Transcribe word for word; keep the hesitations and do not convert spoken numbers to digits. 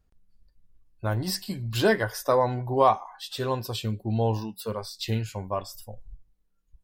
"Na niskich brzegach stała mgła, ścieląca się ku morzu coraz cieńszą warstwą."